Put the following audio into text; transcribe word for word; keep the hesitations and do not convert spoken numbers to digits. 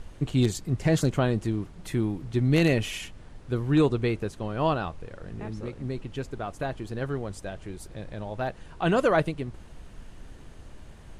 think he is intentionally trying to to diminish the real debate that's going on out there, and, and make, make it just about statues and everyone's statues and, and all that. Another, I think, imp-